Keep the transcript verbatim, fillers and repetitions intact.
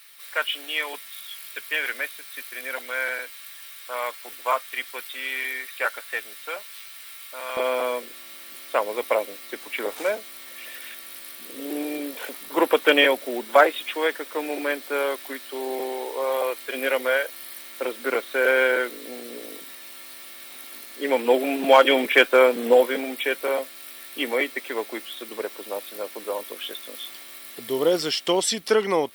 Така че ние от септември месец си тренираме а, по два-три пъти всяка седмица. А, само за празник се почивахме. Групата ни е около двайсет човека към момента, които а, тренираме. Разбира се, има много млади момчета, нови момчета. Има и такива, които са добре познати на футболната общественост. Добре, защо си тръгнал от